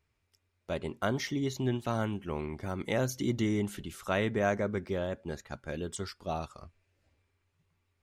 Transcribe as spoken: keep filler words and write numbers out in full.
Bei den anschließenden Verhandlungen kamen erste Ideen für die Freiberger Begräbniskapelle zur Sprache.